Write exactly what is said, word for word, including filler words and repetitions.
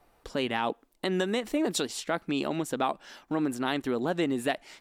played out. And the thing that's really struck me almost about Romans nine through eleven is that